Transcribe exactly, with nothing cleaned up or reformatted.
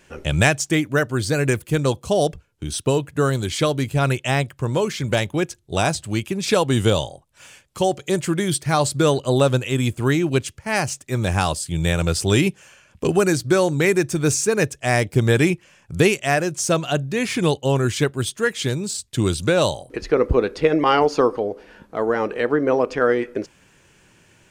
And that's State Representative Kendall Culp, who spoke during the Shelby County Ag Promotion Banquet last week in Shelbyville. Culp introduced House Bill eleven eighty-three, which passed in the House unanimously. But when his bill made it to the Senate Ag Committee, they added some additional ownership restrictions to his bill. It's going to put a ten-mile circle around every military